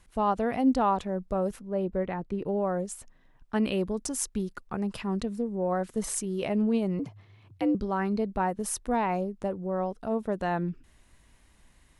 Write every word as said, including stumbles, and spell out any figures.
Father and daughter both labored at the oars, unable to speak on account of the roar of the sea and wind, and blinded by the spray that whirled over them.